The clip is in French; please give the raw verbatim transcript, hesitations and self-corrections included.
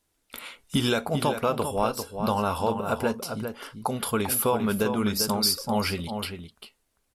Il la contempla droite dans la robe aplatie contre les formes d'adolescence angéliques.